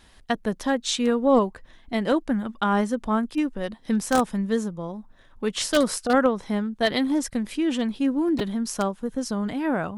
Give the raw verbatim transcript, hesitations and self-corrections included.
At the touch she awoke, and opened up eyes upon Cupid, himself invisible, which so startled him that in his confusion he wounded himself with his own arrow.